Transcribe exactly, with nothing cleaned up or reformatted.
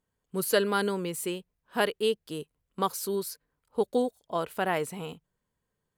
مسلمانوں میں سے ہر ایک کے مخصوص حقوق اور فرائض ہیں۔